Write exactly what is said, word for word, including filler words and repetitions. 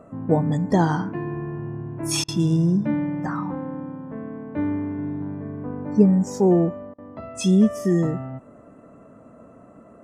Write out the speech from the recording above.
我们的祈祷。因父及子